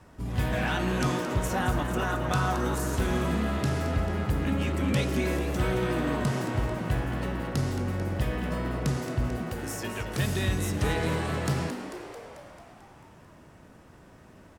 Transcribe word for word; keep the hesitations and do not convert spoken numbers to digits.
And I know the time will fly by real soon, and you can make it through this Independence Day.